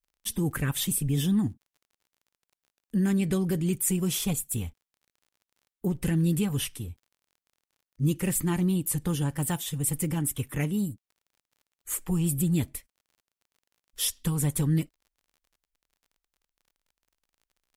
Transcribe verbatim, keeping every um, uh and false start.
что укравший себе жену. Но недолго длится его счастье. Утром ни девушки, ни красноармейца, тоже оказавшегося цыганских кровей, в поезде нет. Что за темный...